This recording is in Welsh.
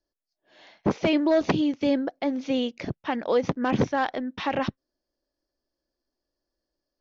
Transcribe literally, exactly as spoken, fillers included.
Theimlodd hi ddim yn ddig pan oedd Martha yn parablu